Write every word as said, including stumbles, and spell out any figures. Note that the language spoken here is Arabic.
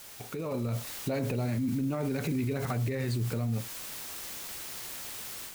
وكده ولا لا انت لا من نوع الاكل بيجي لك على الجاهز والكلام ده؟